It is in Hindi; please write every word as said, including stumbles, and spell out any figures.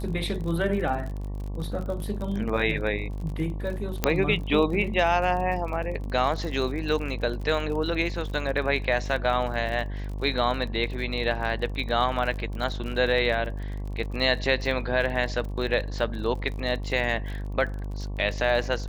से बेशक गुजर ही रहा है, उसका कम से कम वही वही देख करके उसका वही, क्योंकि जो भी जा रहा है हमारे गांव से, जो भी लोग निकलते होंगे वो लोग यही सोचते होंगे अरे भाई कैसा गांव है, कोई गांव में देख भी नहीं रहा है, जबकि गांव हमारा कितना सुंदर है यार, कितने अच्छे अच्छे घर हैं, सब कोई सब लोग कितने अच्छे हैं। बट ऐसा ऐसा